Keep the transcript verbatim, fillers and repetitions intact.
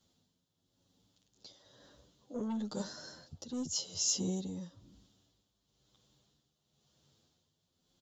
ольга третья серия